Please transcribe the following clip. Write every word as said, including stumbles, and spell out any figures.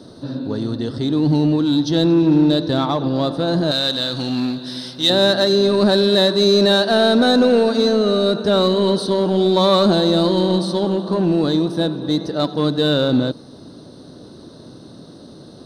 ويدخلهم الجنة عرفها لهم. يا أيها الذين آمنوا إن تنصروا الله ينصركم ويثبت أقدامكم.